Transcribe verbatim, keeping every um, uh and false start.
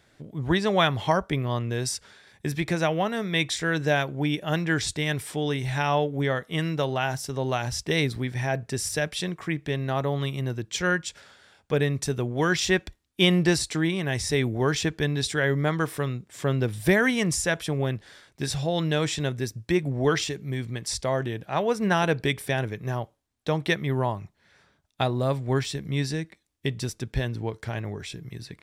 The reason why I'm harping on this is because I want to make sure that we understand fully how we are in the last of the last days. We've had deception creep in not only into the church, but into the worship industry. And I say worship industry. I remember from, from the very inception when this whole notion of this big worship movement started, I was not a big fan of it. Now, don't get me wrong. I love worship music. It just depends what kind of worship music.